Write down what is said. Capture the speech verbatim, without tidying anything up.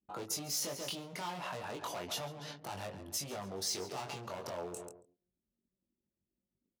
佢知石建街係喺葵涌，但係唔知有冇小巴經嗰度。